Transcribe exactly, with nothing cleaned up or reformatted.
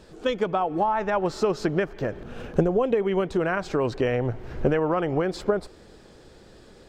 Think about why that was so significant. And then one day we went to an Astros game and they were running wind sprints.